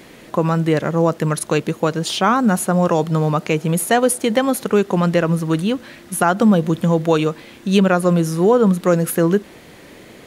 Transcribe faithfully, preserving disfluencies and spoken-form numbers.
Командир роти морської піхоти США на саморобному макеті місцевості демонструє командирам взводів задум майбутнього бою. Їм разом із взводом Збройних сил